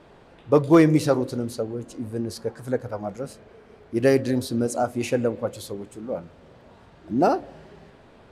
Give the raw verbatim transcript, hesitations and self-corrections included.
በጎ የሚሰሩትንም ሰዎች ኢቭን እስከ ክፍለ ከተማ ድረስ የዳይ ድሪምስ መጽሐፍ የሸለምኳቸው ሰዎች ሁሉ አሉ እና